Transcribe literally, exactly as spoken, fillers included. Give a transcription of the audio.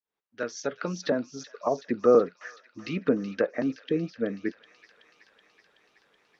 The circumstances of the birth deepen the estrangement between the two.